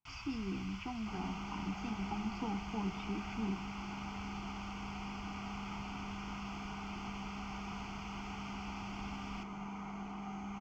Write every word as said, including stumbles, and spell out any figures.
系严重的环境工作或居住。